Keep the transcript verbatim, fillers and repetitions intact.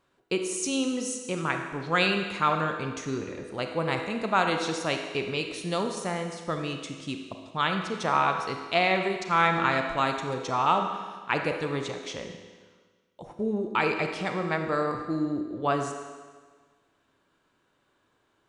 It seems in my brain counterintuitive. Like when I think about it, it's just like it makes no sense for me to keep applying to jobs if every time I apply to a job, I get the rejection. Who I, I can't remember who was